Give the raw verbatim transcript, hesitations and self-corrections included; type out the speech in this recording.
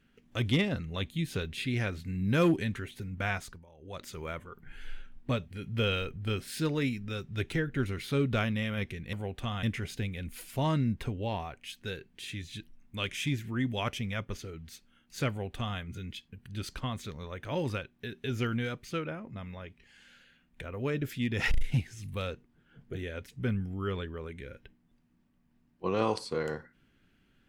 again, like you said, she has no interest in basketball whatsoever. But the, the the silly the the characters are so dynamic and several times interesting and fun to watch that she's just, like she's rewatching episodes several times and just constantly like, oh, is that is there a new episode out? And I'm like, gotta wait a few days, but but yeah, it's been really really good. What else there?